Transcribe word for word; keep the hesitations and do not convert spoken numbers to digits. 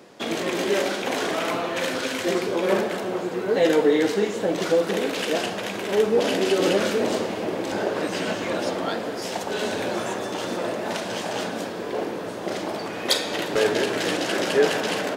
And over here, please. Thank you, both of you. Yeah. Over here, over here, please. Thank you.